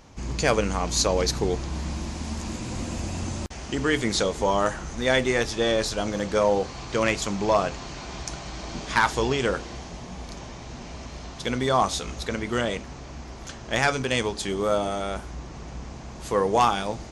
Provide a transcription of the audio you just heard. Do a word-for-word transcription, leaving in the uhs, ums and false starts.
Calvin and Hobbes is always cool. Debriefing so far. The idea today is that I'm going to go donate some blood. Half a liter. It's going to be awesome. It's going to be great. I haven't been able to uh, for a while.